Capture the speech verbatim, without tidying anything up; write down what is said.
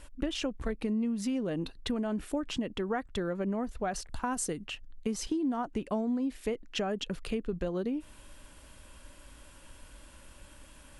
Bishopric in New Zealand to an unfortunate director of a Northwest Passage. Is he not the only fit judge of capability?